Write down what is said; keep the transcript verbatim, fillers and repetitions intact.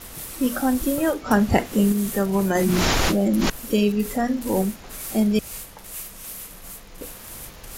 He continued contacting the woman when they returned home, and they